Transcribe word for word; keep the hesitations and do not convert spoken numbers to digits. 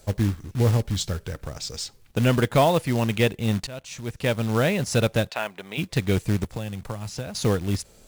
help you, we'll help you start that process. The number to call if you want to get in touch with Kevin Ray and set up that time to meet to go through the planning process, or at least